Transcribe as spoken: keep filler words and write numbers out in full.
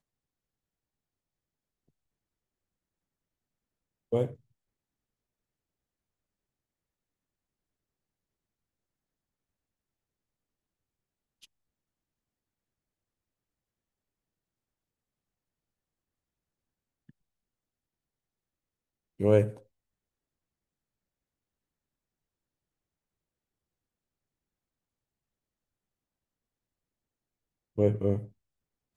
Ouais. Ouais. Ouais. Ouais.